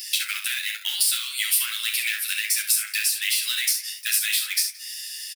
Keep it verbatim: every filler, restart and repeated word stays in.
about that, and also you'll find a link in there for the next episode of Destination Linux. Destination Linux.